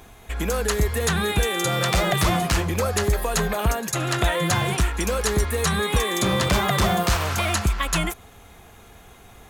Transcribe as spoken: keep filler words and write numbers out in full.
You know they take me play Lord of mercy. You know they fall in my hand, I lie. You know they take me play, oh, nah, nah. I can't